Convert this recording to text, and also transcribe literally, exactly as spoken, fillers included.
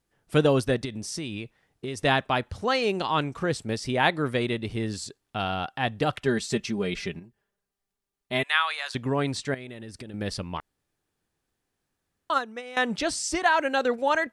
for those that didn't see, is that by playing on Christmas, he aggravated his uh, adductor situation, and now he has a groin strain and is going to miss a mark. Come on, man, just sit out another one or